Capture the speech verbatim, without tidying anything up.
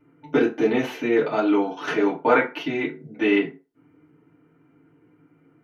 pertenece a los Geoparque de